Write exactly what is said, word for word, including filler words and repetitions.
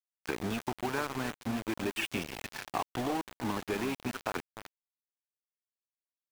Это не популярная книга для чтения, а плод многолетних